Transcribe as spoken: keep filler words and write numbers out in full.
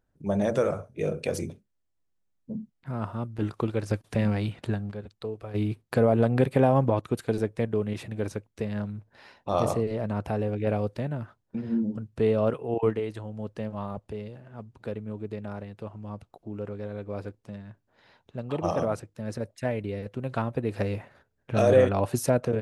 मन है तेरा या क्या सीन? हाँ हाँ बिल्कुल कर सकते हैं भाई। लंगर तो भाई करवा, लंगर के अलावा हम बहुत कुछ कर सकते हैं। डोनेशन कर सकते हैं हम, हाँ। जैसे अनाथालय वगैरह होते हैं ना, हम्म। उन पे, और ओल्ड एज होम होते हैं वहाँ पे। अब गर्मियों के दिन आ रहे हैं तो हम वहाँ पे कूलर वगैरह लगवा सकते हैं। लंगर भी करवा हाँ। सकते हैं। वैसे अच्छा आइडिया है। तूने कहाँ पे देखा है ये लंगर अरे वाला? ऑफिस से आते हुए?